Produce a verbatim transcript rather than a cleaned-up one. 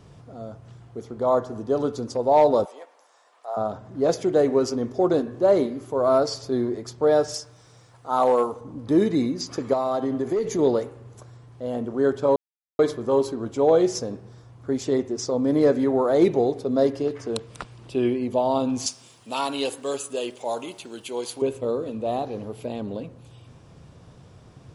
uh, with regard to the diligence of all of you. Uh, yesterday was an important day for us to express our duties to God individually. And we are told to rejoice with those who rejoice, and appreciate that so many of you were able to make it to, to Yvonne's ninetieth birthday party, to rejoice with her and that and her family.